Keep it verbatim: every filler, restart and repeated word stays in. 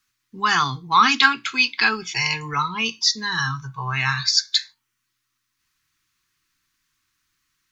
"Well, why don't we go there right now?" the boy asked.